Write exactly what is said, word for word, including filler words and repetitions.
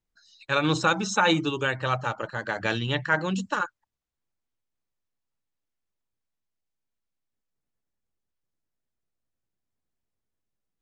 Ela não sabe sair do lugar que ela tá pra cagar. A galinha caga onde tá.